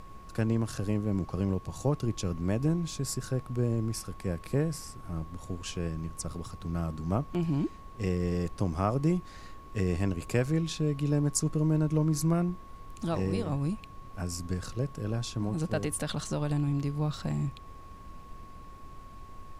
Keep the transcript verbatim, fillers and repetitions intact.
שחקנים אחרים ומוכרים לא פחות, ריצ'רד מדן ששיחק במשחקי הכס, הבחור שנרצח בחתונה האדומה, mm-hmm. תום הרדי, הנרי קוויל שגילם את סופרמן עד לא מזמן. ראוי, ראוי. אז בהחלט, אלה השמות. אז אתה תצטרך לחזור אלינו עם דיווח